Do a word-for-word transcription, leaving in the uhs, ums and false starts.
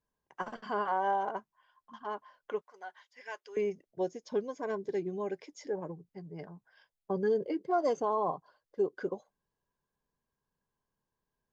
아하. 아 그렇구나. 제가 또 이 뭐지 젊은 사람들의 유머를 캐치를 바로 못했네요. 저는 일 편에서 그 그거